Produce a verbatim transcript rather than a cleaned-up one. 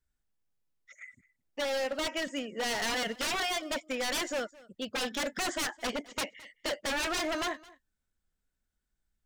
De verdad que sí. A, a ver, yo voy a investigar eso y cualquier cosa, este, te, te vuelvo a llamar.